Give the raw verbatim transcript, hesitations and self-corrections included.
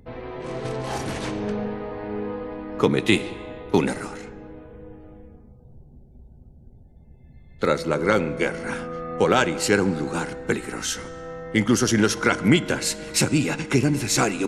Cometí un error. Tras la Gran Guerra, Polaris era un lugar peligroso. Incluso sin los Kragmitas, sabía que era necesario